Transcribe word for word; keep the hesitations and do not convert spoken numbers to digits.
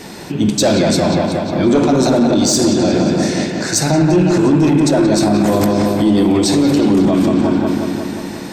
입장에서 영접하는 사람들이 있으니까요. 그 사람들, 그분들 입장에서 한번 이 내용을 생각해 볼 만큼